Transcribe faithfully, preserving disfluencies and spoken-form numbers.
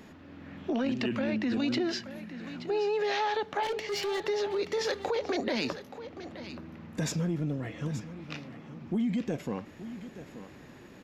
Late to practice. We just, we ain't even had a practice yet. This is this equipment day. That's not even the right helmet. Where you get that from?